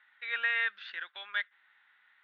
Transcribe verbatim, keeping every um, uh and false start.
গেলে সেরকম এক